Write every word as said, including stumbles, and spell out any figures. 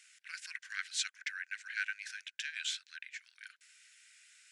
But I thought a private secretary never had anything to do, said Lady Julia.